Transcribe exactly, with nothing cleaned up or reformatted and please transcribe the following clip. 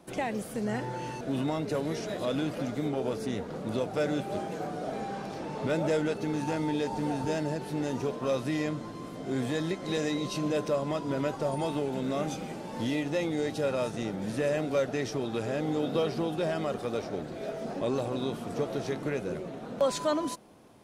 kendisine. Uzman çavuş Ali Öztürk'ün babasıyım. Muzaffer Öztürk. Ben devletimizden, milletimizden hepsinden çok razıyım. Özellikle de içinde Tahmat, Mehmet Tahmazoğlu'ndan yerden göğe razıyım. Bize hem kardeş oldu, hem yoldaş oldu, hem arkadaş oldu. Allah razı olsun. Çok teşekkür ederim. Başkanım